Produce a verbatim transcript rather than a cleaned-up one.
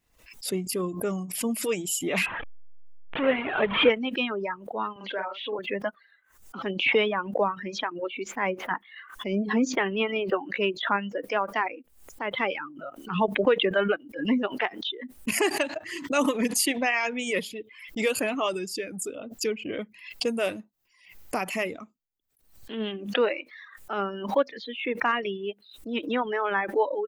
所以就更丰富一些。对，而且那边有阳光，主要是我觉得很缺阳光，很想过去晒一晒，很很想念那种可以穿着吊带晒太阳的，然后不会觉得冷的那种感觉。那我们去迈阿密也是一个很好的选择，就是真的大太阳。嗯，对，嗯，或者是去巴黎。你你有没有来过欧